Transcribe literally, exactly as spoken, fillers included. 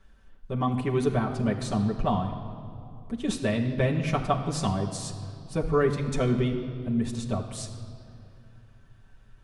The monkey was about to make some reply, but just then Ben shut up the sides, separating Toby and Mister Stubbs.